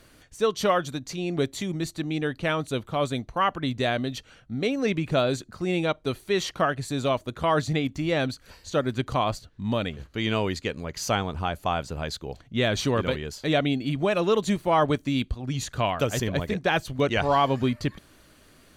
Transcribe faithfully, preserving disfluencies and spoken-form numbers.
Still charged the teen with two misdemeanor counts of causing property damage, mainly because cleaning up the fish carcasses off the cars and A T Ms started to cost money. But you know he's getting like silent high fives at high school. Yeah, sure. You know but he is. Yeah, I mean, he went a little too far with the police car. Does I, seem I like think it. That's what yeah. probably tipped